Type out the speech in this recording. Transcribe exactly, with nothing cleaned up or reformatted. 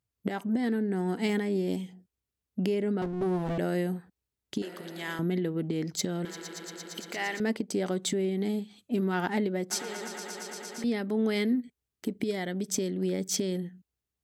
dok bene onongo en aye gedo mabor loyo ki kunyao me lobo del col i kare ma kityeko cweyone i mwaka alip acel mia abongwen ki pyera abicel wiye acel.